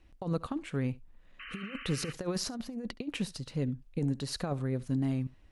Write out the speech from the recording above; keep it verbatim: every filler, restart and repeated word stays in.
On the contrary, he looked as if there was something that interested him in the discovery of the name.